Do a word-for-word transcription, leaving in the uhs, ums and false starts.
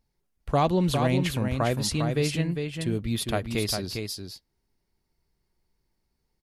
Problems, Problems range from range privacy, from privacy invasion, invasion to abuse-type abuse cases. cases.